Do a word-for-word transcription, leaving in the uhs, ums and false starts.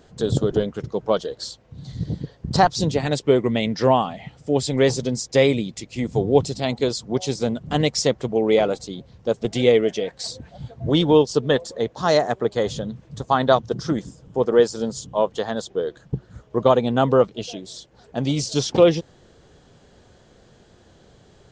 who are doing critical projects. Taps in Johannesburg remain dry, forcing residents daily to queue for water tankers, which is an unacceptable reality that the D A rejects. We will submit a P I A application to find out the truth for the residents of Johannesburg regarding a number of issues. And these disclosures